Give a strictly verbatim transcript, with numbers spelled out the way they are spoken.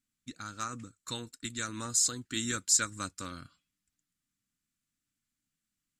La Ligue arabe compte également cinq pays observateurs.